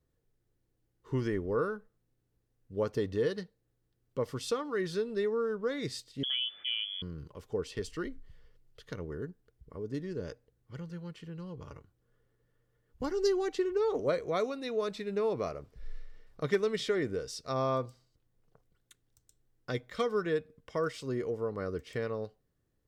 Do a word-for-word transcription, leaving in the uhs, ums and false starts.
who they were, what they did, but for some reason they were erased. You know? Of course, history. It's kind of weird. Why would they do that? Why don't they want you to know about them? Why don't they want you to know? Why, why wouldn't they want you to know about them? Okay, let me show you this. Uh, I covered it partially over on my other channel.